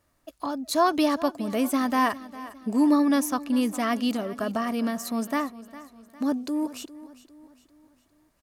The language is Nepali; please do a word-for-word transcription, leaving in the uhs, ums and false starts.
अझ व्यापक हुँदै जाँदा गुमाउन सकिने जागिरहरूका बारेमा सोच्दा म दुखी